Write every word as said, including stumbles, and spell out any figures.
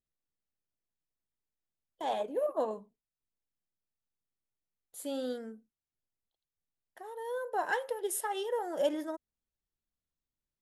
Sério? Sim. Caramba. Ah, então eles saíram, eles não.